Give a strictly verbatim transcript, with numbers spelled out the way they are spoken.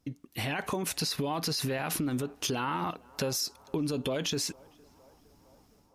die Herkunft des Wortes werfen, dann wird klar, dass unser deutsches